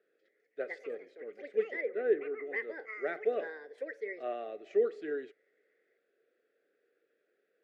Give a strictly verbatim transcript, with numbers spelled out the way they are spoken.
That's study starts next week. Today we're going to wrap up uh, the short series. Uh, the short series.